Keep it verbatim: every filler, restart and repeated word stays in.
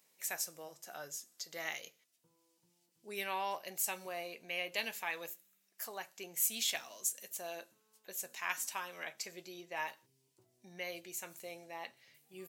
accessible to us today. We all, in some way, may identify with collecting seashells. It's a it's a pastime or activity that may be something that you've